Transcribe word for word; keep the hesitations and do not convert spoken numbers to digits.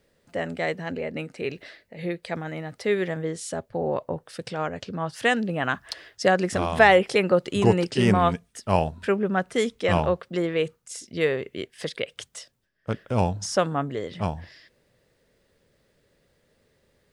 En guidehandledning till hur kan man i naturen visa på och förklara klimatförändringarna. Så jag hade liksom ja. verkligen gått in gått i klimatproblematiken ja. och blivit ju förskräckt. Ja. Som man blir. Ja.